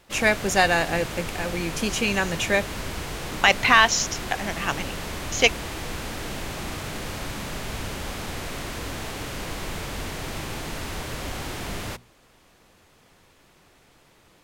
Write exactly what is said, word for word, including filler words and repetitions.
Trip, was that a, a, a, were you teaching on the trip? My past, I don't know how many, six.